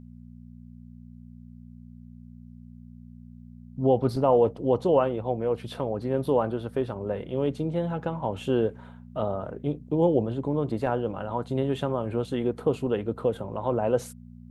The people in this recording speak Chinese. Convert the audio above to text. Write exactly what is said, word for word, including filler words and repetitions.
我不知道，我我做完以后没有去称，我今天做完就是非常累，因为今天它刚好是，呃，因因为我们是公众节假日嘛，然后今天就相当于说是一个特殊的一个课程，然后来了